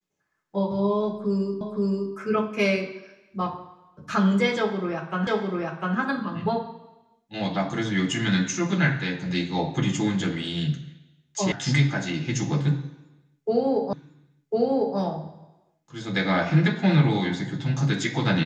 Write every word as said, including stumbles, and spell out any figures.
어 그 그 그렇게 막 강제적으로 약간 적으로 약간 하는 음. 방법? 어, 나 그래서 요즘에는 출근할 때, 근데 이거 어플이 좋은 점이 어. 두 개까지 해주거든? 오, 어. 오, 어. 그래서 내가 핸드폰으로 요새 교통카드 찍고 다니